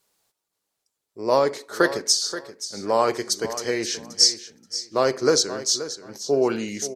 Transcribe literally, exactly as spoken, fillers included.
Like crickets and like expectations, like lizards and four-leaf